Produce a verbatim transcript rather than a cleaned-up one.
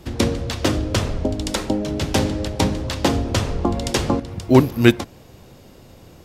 Und mit